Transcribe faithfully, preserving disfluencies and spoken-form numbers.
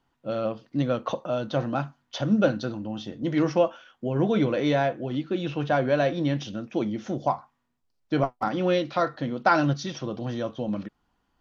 呃那个口呃叫什么成本这种东西。你比如说我如果有了 A I， 我一个艺术家原来一年只能做一幅画，对吧？因为它可有大量的基础的东西要做嘛。